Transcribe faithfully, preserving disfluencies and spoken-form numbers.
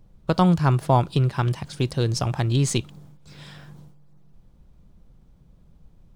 ก็ต้องทำฟอร์ม Income Tax Return สองพันยี่สิบ